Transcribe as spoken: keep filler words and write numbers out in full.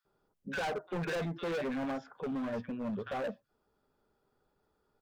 dar un granito de arena más como a ese mundo, ¿sabes?